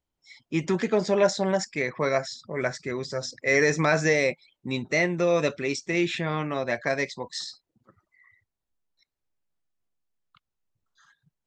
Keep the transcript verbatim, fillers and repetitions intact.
¿Y tú qué consolas son las que juegas o las que usas? ¿Eres más de Nintendo, de PlayStation o de acá de Xbox?